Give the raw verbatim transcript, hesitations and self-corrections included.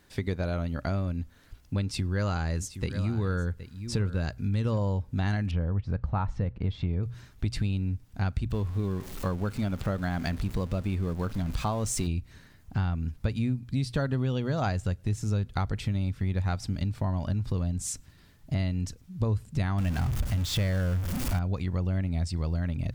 figure that out on your own once you realized you that realize you were that you sort were of that middle manager, which is a classic issue between uh, people who are, are working on the program and people above you who are working on policy. Um, but you, you started to really realize like this is an opportunity for you to have some informal influence and both down and up and share uh, what you were learning as you were learning it.